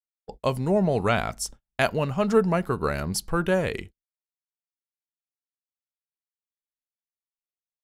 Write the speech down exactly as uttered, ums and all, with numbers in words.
of normal rats at one hundred micrograms per day.